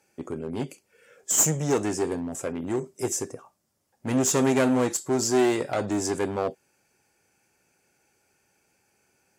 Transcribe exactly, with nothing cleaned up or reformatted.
économiques, subir des événements familiaux, et cetera. Mais nous sommes également exposés à des événements